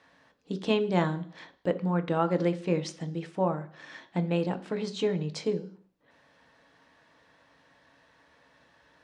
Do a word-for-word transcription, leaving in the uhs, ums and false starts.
He came down, but more doggedly fierce than before, and made up for his journey too.